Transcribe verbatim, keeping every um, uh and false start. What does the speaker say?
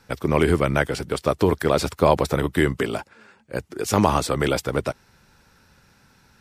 että kun ne oli hyvän näköiset jostain turkkilaiset kaupasta niin kuin kympillä. Että samahan se on, millä sitä vetää.